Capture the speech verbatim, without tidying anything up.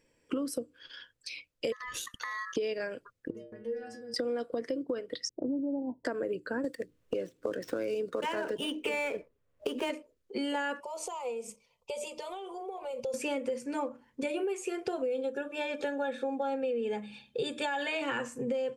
Incluso ellos llegan, depende de la situación en la cual te encuentres, ellos llegan hasta medicarte, y es por eso es importante. Claro, y que, y que la cosa es que si tú en algún momento sientes, no, ya yo me siento bien, yo creo que ya yo tengo el rumbo de mi vida, y te alejas de